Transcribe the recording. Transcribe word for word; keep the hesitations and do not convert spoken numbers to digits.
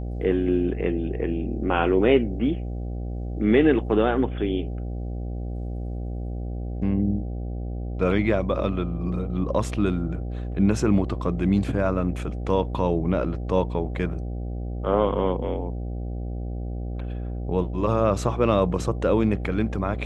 المعلومات دي من القدماء المصريين. ده رجع بقى للأصل، الناس المتقدمين فعلا في الطاقة ونقل الطاقة وكده. اه اه اه والله يا صاحبي انا اتبسطت قوي اني اتكلمت معاك